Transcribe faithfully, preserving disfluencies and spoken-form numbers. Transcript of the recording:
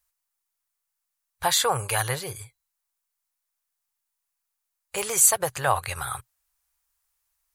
Persongalleri. Elisabeth Lagerman.